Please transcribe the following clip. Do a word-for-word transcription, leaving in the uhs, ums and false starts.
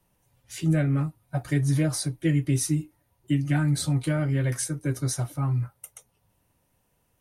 Finalement, après diverses péripéties, il gagne son cœur et elle accepte d'être sa femme.